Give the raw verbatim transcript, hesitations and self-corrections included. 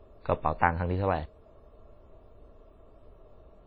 กระเป๋าตังค์ครั้งที่เท่าไหร่